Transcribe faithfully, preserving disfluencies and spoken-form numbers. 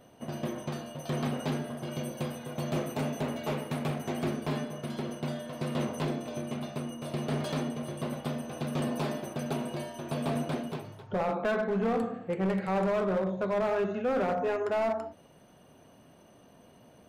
তো আফটার পুজো এখানে খাওয়া দাওয়ার ব্যবস্থা করা হয়েছিল। রাতে আমরা